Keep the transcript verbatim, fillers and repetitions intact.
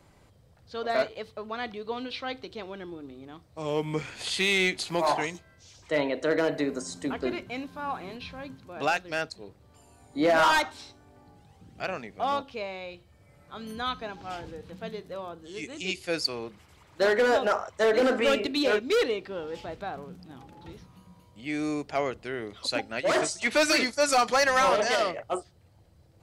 So that okay. if when I do go into strike, they can't Winter Moon me, you know? Um, she smoke oh, screen. Dang it, they're gonna do the stupid... I could have infile and striked, but... Black Mantle. Yeah. What? I don't even know. Okay. I'm not gonna power this. If I did... Oh, he, they, he fizzled. They're gonna... No, they're gonna be... It's going to be a miracle if I battle it. No, please. You powered through. It's like, now you fizzle. You fizzle, you fizzle. I'm playing around oh, okay. now.